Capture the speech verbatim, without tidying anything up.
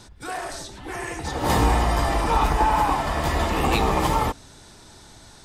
This means